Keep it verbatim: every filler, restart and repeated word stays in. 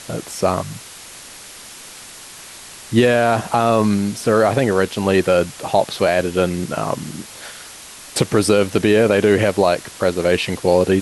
That's um. Yeah. Um. So I think originally the hops were added in um to preserve the beer. They do have like preservation qualities.